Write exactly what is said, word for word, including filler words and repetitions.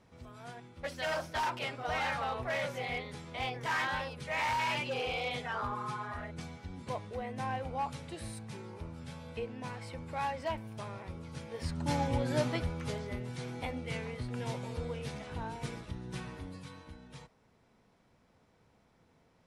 We're still stuck in Palermo prison, and time keeps dragging on. But when I walk to school, in my surprise I find the school was a big prison, and there is no way to hide.